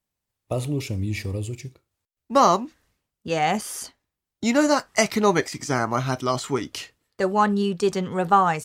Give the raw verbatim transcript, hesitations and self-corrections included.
Послушаем еще разочек. Mum? Yes? You know that economics exam I had last week? The one you didn't revise